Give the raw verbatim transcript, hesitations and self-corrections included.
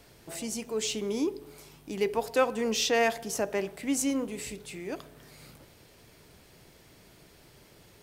En physico-chimie, il est porteur d'une chaire qui s'appelle Cuisine du futur.